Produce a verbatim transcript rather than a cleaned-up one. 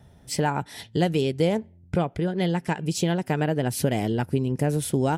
se la, la vede proprio nella ca- vicino alla camera della sorella, quindi in casa sua